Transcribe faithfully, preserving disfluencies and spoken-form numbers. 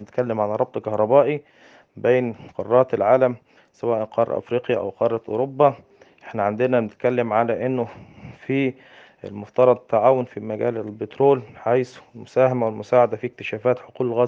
نتكلم عن ربط كهربائي بين قارات العالم سواء قارة أفريقيا أو قارة أوروبا. احنا عندنا نتكلم على انه في المفترض تعاون في مجال البترول، حيث المساهمة والمساعدة في اكتشافات حقول الغاز